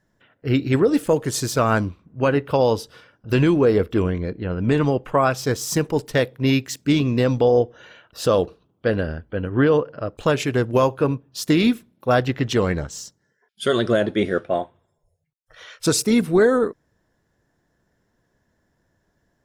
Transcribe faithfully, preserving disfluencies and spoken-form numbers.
He, he really focuses on what it calls the new way of doing it, you know, the minimal process, simple techniques, being nimble. So been a, been a real uh, pleasure to welcome Steve. Glad you could join us. Certainly glad to be here, Paul. So Steve, where